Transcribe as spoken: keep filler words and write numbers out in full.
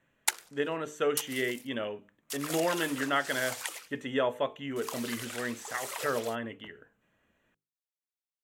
they don't associate, you know, in Norman, you're not going to get to yell fuck you at somebody who's wearing South Carolina gear.